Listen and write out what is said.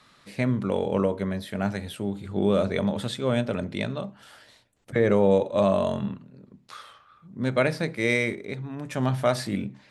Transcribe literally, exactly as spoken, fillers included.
ejemplo, o lo que mencionas de Jesús y Judas, digamos, o sea, sí, obviamente lo entiendo, pero um, me parece que es mucho más fácil.